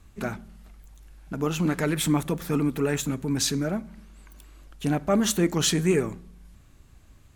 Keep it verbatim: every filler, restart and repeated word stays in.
Να μπορέσουμε να καλύψουμε αυτό που θέλουμε τουλάχιστον να πούμε σήμερα και να πάμε στο είκοσι δύο.